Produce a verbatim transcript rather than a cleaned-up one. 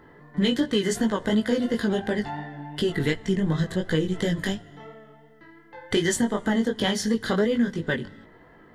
નહીં તો તેજસના પપ્પાને કઈ રીતે ખબર પડે કે એક વ્યક્તિનું મહત્વ કઈ રીતે અંકાય? તેજસના પપ્પાને તો ક્યાંય સુધી ખબર નહોતી પડી